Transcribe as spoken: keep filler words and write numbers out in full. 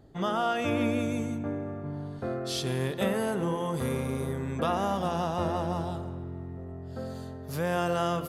מים שאלוהים ברא ועליו